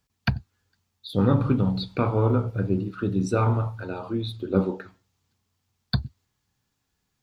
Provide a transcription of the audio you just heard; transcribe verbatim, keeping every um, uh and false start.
Son imprudente parole avait livré des armes à la ruse de l'avocat.